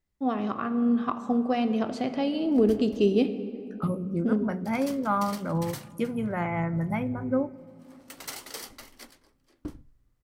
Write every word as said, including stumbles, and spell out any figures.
Ngoài họ ăn họ không quen thì họ sẽ thấy mùi nó kỳ kỳ ấy. Ừ, nhiều lúc mình Ừm. thấy ngon đồ, giống như là mình thấy mắm ruốc.